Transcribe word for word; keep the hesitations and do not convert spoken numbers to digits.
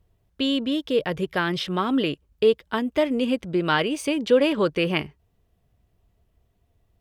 P B के अधिकांश मामले एक अंतर्निहित बीमारी से जुड़े होते हैं।